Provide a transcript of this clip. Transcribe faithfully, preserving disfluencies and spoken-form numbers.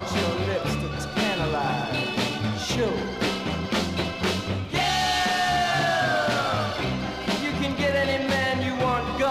Your lips to tantalize. Sure.